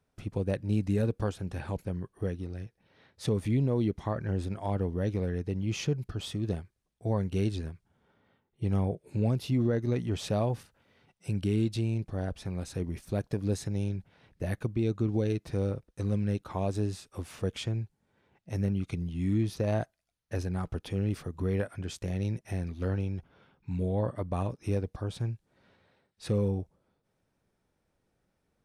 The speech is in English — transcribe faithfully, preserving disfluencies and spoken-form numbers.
people that need the other person to help them regulate. So if you know your partner is an auto-regulator, then you shouldn't pursue them or engage them. You know, once you regulate yourself, engaging perhaps in, let's say, reflective listening, that could be a good way to eliminate causes of friction. And then you can use that as an opportunity for greater understanding and learning more about the other person. So